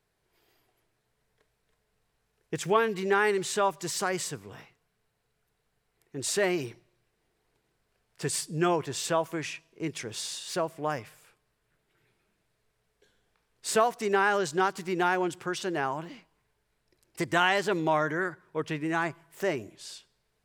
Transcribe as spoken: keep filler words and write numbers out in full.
It's one denying himself decisively and saying to no to selfish interests, self-life. Self-denial is not to deny one's personality, to die as a martyr, or to deny things.